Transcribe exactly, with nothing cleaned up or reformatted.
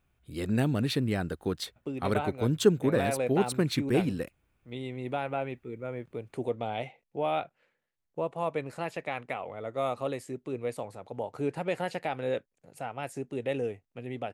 என்ன மனுஷன்யா அந்த கோச், ปืนในบ้า அவருக்கு นก่อน கொஞ்சம் อย่า கூட งแรกเลยตามคิว ஸ்போர்ட்ஸ்மேன்ஷிப்பே ทัน இல்ல. มีมีบ้านบ้านมีปืนบ้านมีปืนถูกกฎหมายเพราะว่าเพราะว่าพ่อเป็นข้าราชการเก่าไงแล้วก็เขาเลยซื้อปืนไว้สองสามกระบอกคือถ้าเป็นข้าราชการมันจะสามารถซื้อปืนได้เลยมันจะมีบัตร